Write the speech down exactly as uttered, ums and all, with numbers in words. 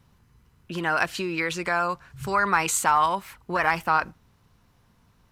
you know, a few years ago for myself, what I thought